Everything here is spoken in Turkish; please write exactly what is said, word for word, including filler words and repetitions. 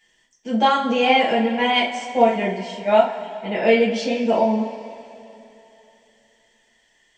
Dıdan diye önüme spoiler düşüyor. Hani öyle bir şeyin de olması.